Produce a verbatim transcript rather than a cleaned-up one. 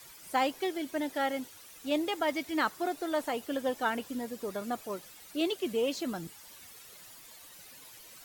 Cycle വിൽപ്പനക്കാരൻ എന്റെ ബജറ്റിന് അപ്പുറത്തുള്ള സൈക്കിളുകൾ കാണിക്കുന്നത് തുടർന്നപ്പോൾ എനിക്ക് ദേഷ്യം വന്നു.